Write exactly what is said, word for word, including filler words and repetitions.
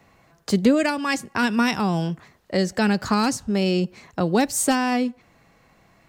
To do it on my on my own is going to cost me a website,